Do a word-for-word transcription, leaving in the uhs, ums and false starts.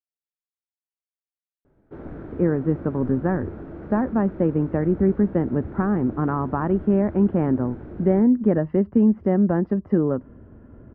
Irresistible dessert. Start by saving thirty-three percent with Prime on all body care and candles. Then get a fifteen stem bunch of tulips.